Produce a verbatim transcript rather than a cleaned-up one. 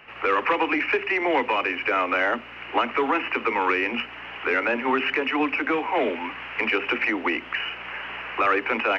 There are probably fifty more bodies down there. Like the rest of the Marines, they are men who are scheduled to go home in just a few weeks. Larry Pentax.